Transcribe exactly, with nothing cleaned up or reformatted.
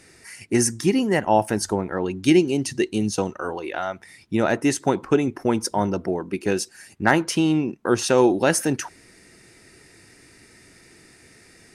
is getting that offense going early, getting into the end zone early. Um, you know, at this point, putting points on the board, because nineteen or so, less than twenty